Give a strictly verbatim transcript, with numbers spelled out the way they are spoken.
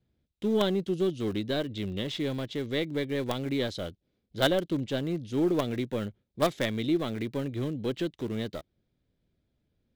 तूं आनी तुजो जोडीदार जिम्नॅशियमाचे वेगवेगळे वांगडी आसात, जाल्यार तुमच्यांनी जोड वांगडीपण, वा फॅमिली वांगडीपण घेवन बचत करूं येता.